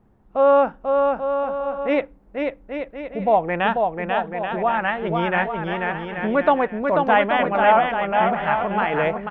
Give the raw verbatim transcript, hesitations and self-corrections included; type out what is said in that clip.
เออเออเออนี่นี่นี่นี่กูบอกเลยนะบอกเลยนะกูว่านะอย่างนี้นะอย่างนี้นะมึงไม่ต้องไปมึงไม่ต้องใจแม่งมาแล้วมึงไปหาคนใหม่เลย